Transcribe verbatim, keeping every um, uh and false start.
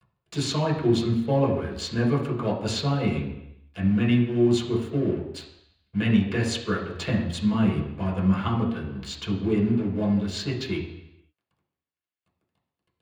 Disciples and followers never forgot the saying, and many wars were fought, many desperate attempts made by the Mohammedans to win the Wonder City.